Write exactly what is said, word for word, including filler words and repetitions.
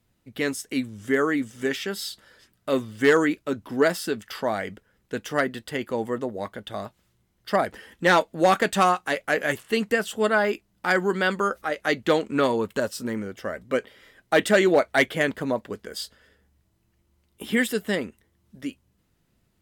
against a very vicious, a very aggressive tribe that tried to take over the Wakata tribe. Now, Wakata, I, I, I think that's what I, I remember. I, I don't know if that's the name of the tribe, but I tell you what, I can come up with this. Here's the thing. The